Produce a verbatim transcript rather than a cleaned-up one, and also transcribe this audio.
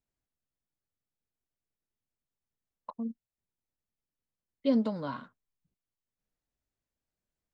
空电动的啊，